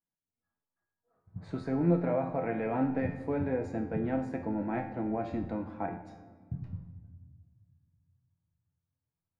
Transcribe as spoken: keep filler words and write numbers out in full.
Su segundo trabajo relevante fue el de desempeñarse como maestro en Washington Heights.